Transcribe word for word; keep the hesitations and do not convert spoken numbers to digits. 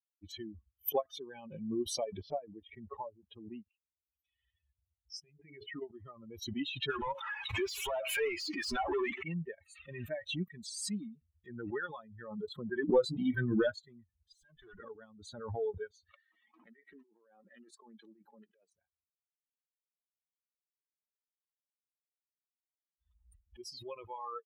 to flex around and move side to side, which can cause it to leak. Same thing is true over here on the Mitsubishi Turbo. This flat face is not really indexed. And in fact, you can see in the wear line here on this one that it wasn't even resting centered around the center hole of this. And it can move around and it's going to leak when it does that. This is one of our